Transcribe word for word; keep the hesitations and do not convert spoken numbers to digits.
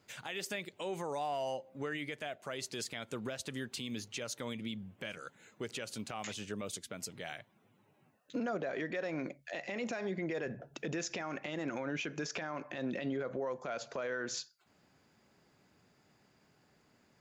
I just think overall, where you get that price discount, the rest of your team is just going to be better with Justin Thomas as your most expensive guy. No doubt. You're getting anytime you can get a, a discount and an ownership discount and, and you have world-class players.